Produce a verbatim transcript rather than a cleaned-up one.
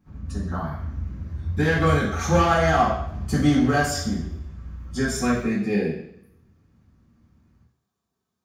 to God. They're going to cry out to be rescued, just like they did